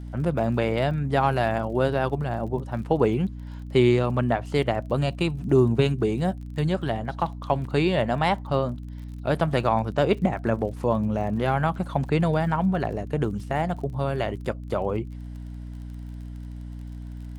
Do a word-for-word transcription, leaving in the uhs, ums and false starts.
ảnh với bạn bè á, do là quê tao cũng là thành phố biển thì ờ, mình đạp xe đạp ở ngay cái đường ven biển á, thứ nhất là nó có không khí là nó mát hơn. Ở trong Sài Gòn thì tao ít đạp là một phần là do nó cái không khí nó quá nóng, với lại là cái đường xá nó cũng hơi là chật chội.